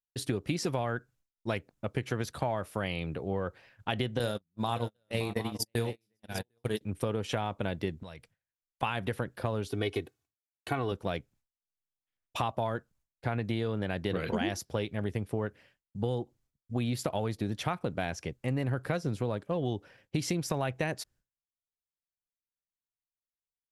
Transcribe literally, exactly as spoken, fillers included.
just do a piece of art, like a picture of his car framed, or I did the Model A that he's built and I put it in Photoshop and I did like five different colors to make it kind of look like pop art kind of deal. And then I did right. a brass plate and everything for it. Well, we used to always do the chocolate basket. And then her cousins were like, oh, well, he seems to like that.